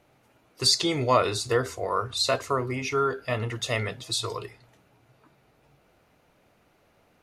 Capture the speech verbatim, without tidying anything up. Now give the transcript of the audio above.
The scheme was, therefore, set for a leisure and entertainment facility.